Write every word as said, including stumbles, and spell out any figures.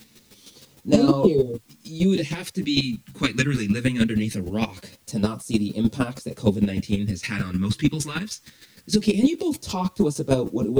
Now, you. you would have to be quite literally living underneath a rock to not see the impacts that COVID nineteen has had on most people's lives. So can you both talk to us about what, what